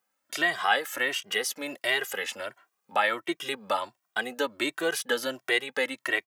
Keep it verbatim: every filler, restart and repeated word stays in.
इतलें हाय fresh jasmine air freshener, Biotique लिप बाम आनी the bakers dozen peri peri crack